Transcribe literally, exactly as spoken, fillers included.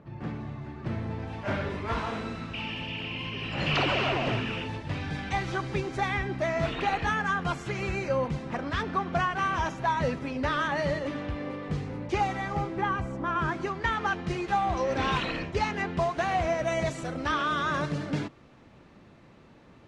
El shopping center quedará vacío, Hernán comprará hasta el final. Quiere un plasma y una batidora, tiene poderes Hernán.